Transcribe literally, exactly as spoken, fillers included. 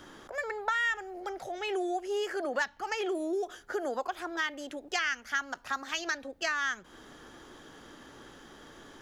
ก็มันมันบ้ามันมันคงไม่รู้พี่คือหนูแบบก็ไม่รู้คือหนูแบบก็ทำงานดีทุกอย่างทำแบบทำให้มันทุกอย่าง